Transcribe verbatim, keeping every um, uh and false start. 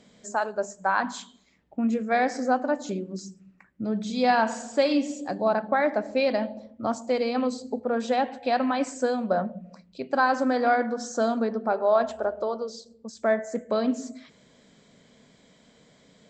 aniversário da cidade, com diversos atrativos. No dia seis, agora quarta-feira, nós teremos o projeto Quero Mais Samba, que traz o melhor do samba e do pagode para todos os participantes.